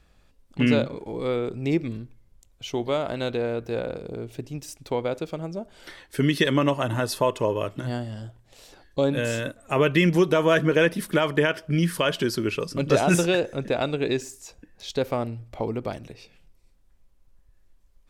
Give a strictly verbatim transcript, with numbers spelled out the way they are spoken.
Unser mhm. äh, Nebenschober, einer der, der äh, verdientesten Torwärter von Hansa. Für mich ja immer noch ein H S V-Torwart, ne? Ja, ja. Und äh, aber den, da war ich mir relativ klar, der hat nie Freistöße geschossen. Und der, andere, und der andere ist Stefan Paule Beinlich.